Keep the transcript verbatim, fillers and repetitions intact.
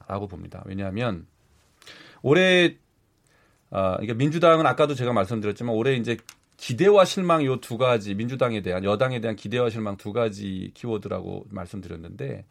있다라고 봅니다. 왜냐하면 올해 아, 그러니까 민주당은 아까도 제가 말씀드렸지만 올해 이제 기대와 실망 요 두 가지 민주당에 대한 여당에 대한 기대와 실망 두 가지 키워드라고 말씀드렸는데